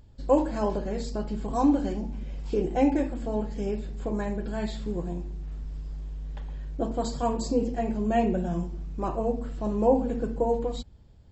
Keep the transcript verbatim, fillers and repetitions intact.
Ook helder is dat die verandering geen enkel gevolg heeft voor mijn bedrijfsvoering. Dat was trouwens niet enkel mijn belang, maar ook van mogelijke kopers